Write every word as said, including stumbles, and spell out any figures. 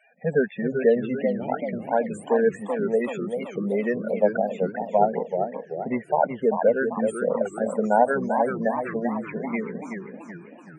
Hitherto, Genji Genji occupied the stereotypical relations with the maiden of Akasha provided, but he thought he had better do so, as the matter might naturally reach her ears.